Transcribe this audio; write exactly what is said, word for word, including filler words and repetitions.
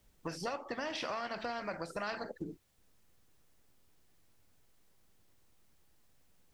بالظبط ماشي، اه انا فاهمك، بس انا عايزك